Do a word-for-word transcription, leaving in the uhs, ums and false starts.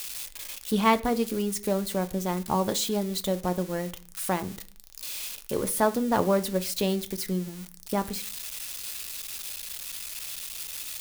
He had by degrees grown to represent all that she understood by the word friend. It was seldom that words were exchanged between them. The, oppor-